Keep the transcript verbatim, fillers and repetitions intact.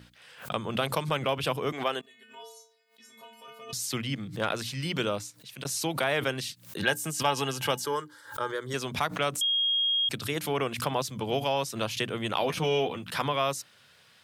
Ähm, und dann kommt man, glaube ich, auch irgendwann in den Genuss, diesen Kontrollverlust zu lieben. Ja, also ich liebe das. Ich finde das so geil, wenn ich... Letztens war so eine Situation, äh, wir haben hier so einen Parkplatz, gedreht wurde und ich komme aus dem Büro raus und da steht irgendwie ein Auto und Kameras.